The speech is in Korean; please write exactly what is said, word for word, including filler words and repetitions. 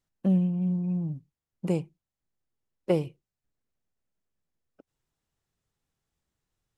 음, 네, 네.